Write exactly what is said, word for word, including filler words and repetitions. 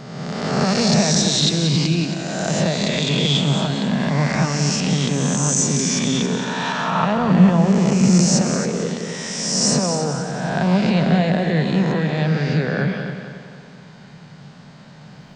Texas two D Effect Activation Fund. More counties can do it. More cities can do it. I don't know that they can be separated. So I'm looking at my other e-board hammer here.